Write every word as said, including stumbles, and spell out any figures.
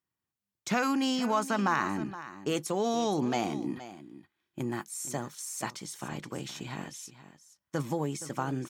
Tony was a man. It's all men. In that self-satisfied way she has. The voice of unforgiveness.